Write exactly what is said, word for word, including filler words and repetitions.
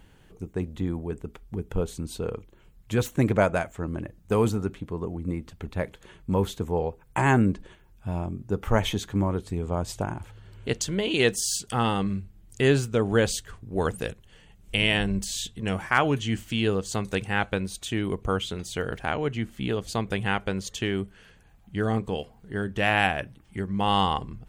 that they do with the with persons served. Just think about that for a minute. Those are the people that we need to protect most of all, and um, the precious commodity of our staff. Yeah, to me, it's um, is the risk worth it? And, you know, how would you feel if something happens to a person served? How would you feel if something happens to your uncle, your dad, your mom,